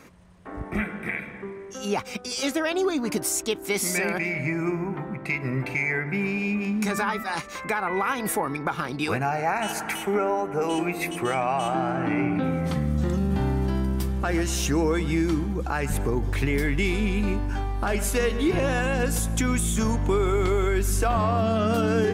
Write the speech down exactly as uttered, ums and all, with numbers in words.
Yeah, is there any way we could skip this, sir? Maybe you didn't hear me. Because I've uh, got a line forming behind you. When I asked for all those fries, I assure you I spoke clearly. I said yes to super size.